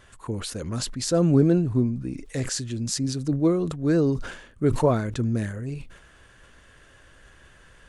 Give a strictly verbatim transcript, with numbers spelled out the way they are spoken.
Of course, there must be some women whom the exigencies of the world will require to marry.